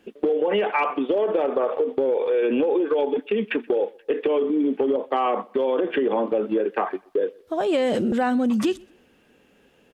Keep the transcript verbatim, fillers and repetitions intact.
به عنوان ابزار در برخورد با نوع رابطه‌ای که با اتحادیه اروپا یا غرب داره کیهان قضیه رو تحلیل کرد. آقای رحمانی، یک